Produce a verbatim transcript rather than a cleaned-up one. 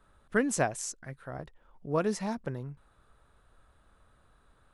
"Princess," I cried, "what is happening?"